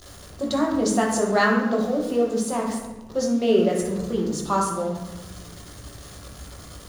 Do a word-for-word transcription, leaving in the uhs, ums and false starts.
The darkness that surrounded the whole field of sex was made as complete as possible.